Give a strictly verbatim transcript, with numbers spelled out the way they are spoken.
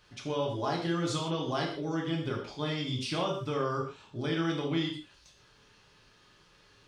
twelve, like Arizona, like Oregon, they're playing each other later in the week.